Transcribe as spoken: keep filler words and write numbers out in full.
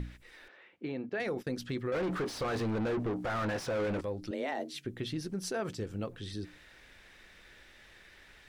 Ian Dale thinks people are only criticising the noble Baroness Owen of Old Liege because she's a Conservative and not because she's a